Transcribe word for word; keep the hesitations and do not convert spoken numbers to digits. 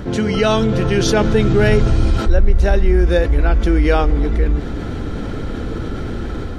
Too young to do something great? Let me tell you that you're not too young. You can